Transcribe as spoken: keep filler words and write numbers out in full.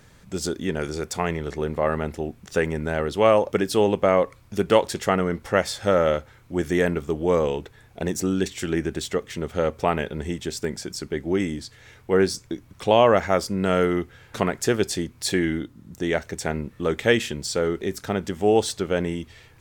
There's a, you know, there's a tiny little environmental thing in there as well, but it's all about the Doctor trying to impress her with the end of the world, and it's literally the destruction of her planet, and he just thinks it's a big wheeze. Whereas Clara has no connectivity to the Akatan location, so it's kind of divorced of any